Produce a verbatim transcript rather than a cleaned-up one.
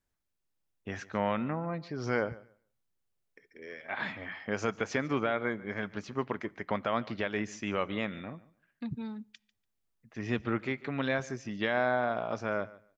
Y es como, no manches, o sea, eh, ay, o sea, te hacían dudar desde el principio porque te contaban que ya le iba bien, ¿no? Ujú. Y te dice, pero qué, ¿cómo le haces si ya, o sea,